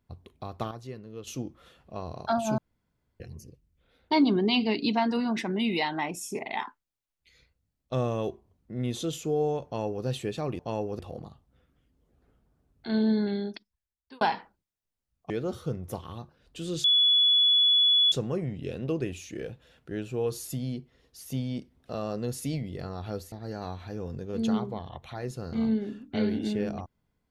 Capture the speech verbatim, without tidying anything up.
啊搭建那个数啊数呃，这样子。那你们那个一般都用什么语言来写呀？呃，你是说呃我在学校里哦、呃我的头吗？嗯，对，觉得很杂，就是什么语言都得学，比如说 C C 呃那个 C 语言啊，还有 C 呀，还有那个 Java 嗯啊、Python 啊，嗯还有一些啊。嗯嗯